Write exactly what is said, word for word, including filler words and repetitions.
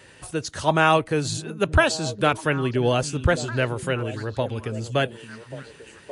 that's come out, because the press is not friendly to us. The press is never friendly to Republicans, but